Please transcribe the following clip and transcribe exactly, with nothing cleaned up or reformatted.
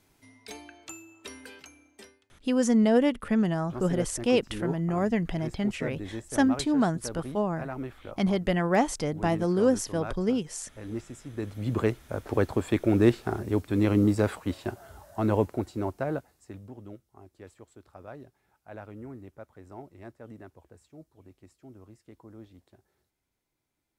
He was a noted criminal who had escaped from a northern penitentiary some two months before and had been arrested by the Louisville police. Elle nécessite d'être vibrée pour être fécondée et obtenir une mise à fruit. En Europe continentale, c'est le bourdon qui assure ce travail. À La Réunion, il n'est pas présent et interdit d'importation pour des questions de risque écologique.